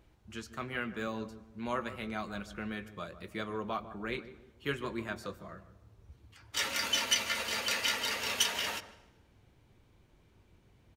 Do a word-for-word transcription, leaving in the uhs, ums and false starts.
Just come here and build. More of a hangout than a scrimmage, but if you have a robot, great. Here's what we have so far.